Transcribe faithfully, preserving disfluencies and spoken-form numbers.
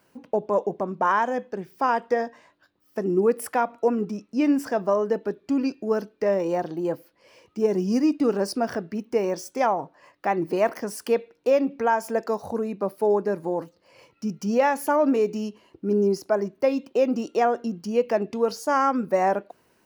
op 'n openbare private vennootskap om die eens gewilde Petuli-oord te herleef. Deur hierdie toerismegebied te herstel, kan werk geskep en plaaslike groei bevorder word. Die D E A sal met die munisipaliteit en die L I D kantoor saamwerk